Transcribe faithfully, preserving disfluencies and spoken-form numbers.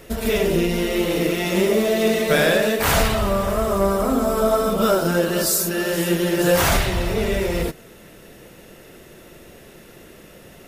पैगाम